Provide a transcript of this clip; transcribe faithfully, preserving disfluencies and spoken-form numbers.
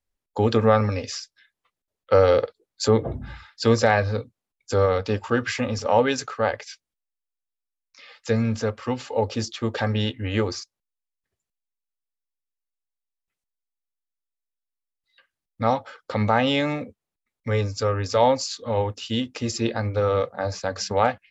good randomness, uh, so so that the decryption is always correct. Then the proof of case two can be reused. Now, combining with the results of T, K C, and uh, S X Y,